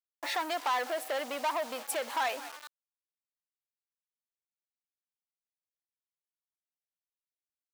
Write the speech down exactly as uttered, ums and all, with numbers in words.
সঙ্গে পারভেজের বিবাহ বিচ্ছেদ হয়।